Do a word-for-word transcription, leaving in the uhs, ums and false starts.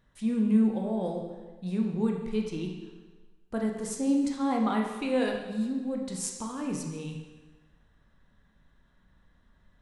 If you knew all, you would pity, but at the same time I fear you would despise me.